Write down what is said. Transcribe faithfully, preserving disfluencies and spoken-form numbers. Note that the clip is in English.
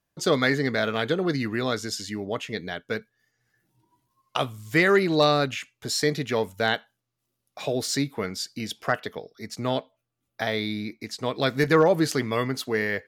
What's so amazing about it, and I don't know whether you realize this as you were watching it, Nat, but a very large percentage of that whole sequence is practical. It's not a, it's not like, there are obviously moments where